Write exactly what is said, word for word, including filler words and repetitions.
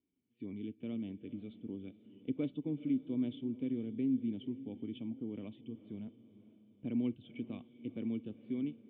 letteralmente disastrose, e questo conflitto ha messo ulteriore benzina sul fuoco. Diciamo che ora la situazione per molte società e per molte azioni